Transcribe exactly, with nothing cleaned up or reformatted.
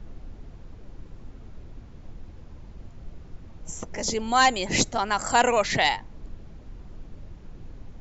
скажи маме что она хорошая